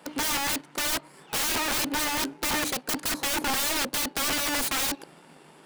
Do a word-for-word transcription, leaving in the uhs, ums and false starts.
अपनी मौत का और अपनी मौत पर मशक्क़त का खौफ नहीं होता तो मैं उस वक्त